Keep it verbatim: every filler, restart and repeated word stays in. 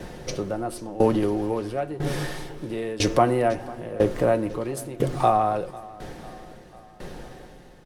Što danas smo ovdje u ovoj zgradi gdje je županija krajnji korisnik, a